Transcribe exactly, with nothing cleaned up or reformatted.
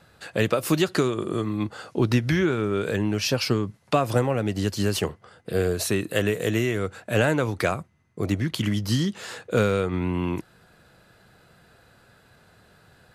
Elle est pas. Faut dire que euh, au début, euh, elle ne cherche pas vraiment la médiatisation. Euh, c'est, elle est, elle est, euh, elle a un avocat au début qui lui dit. Euh,